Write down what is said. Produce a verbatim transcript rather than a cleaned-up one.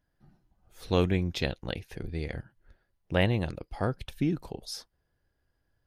Floating gently through the air, landing on the parked vehicles.